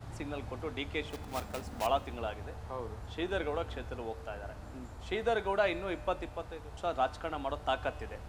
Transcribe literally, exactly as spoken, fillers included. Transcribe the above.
Signal ಕೊಟ್ಟು D K Shivakumar ಕಳಿಸಿ ಭಾಳ ತಿಂಗಳಾಗಿದೆ. ಹೌದು, ಶ್ರೀಧರ್ ಗೌಡ ಕ್ಷೇತ್ರದಲ್ಲಿ ಹೋಗ್ತಾ ಇದ್ದಾರೆ. ಶ್ರೀಧರ್ ಗೌಡ ಇನ್ನೂ ಇಪ್ಪತ್ತು ಇಪ್ಪತ್ತೈದು ವರ್ಷ ರಾಜಕಾರಣ ಮಾಡೋ ತಾಕತ್ತಿದೆ.